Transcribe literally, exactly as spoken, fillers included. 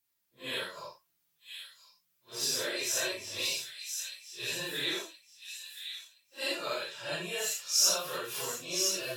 Miracle. This is very exciting to me. Isn't it for you? Think about it. Aeneas suffered for nearly a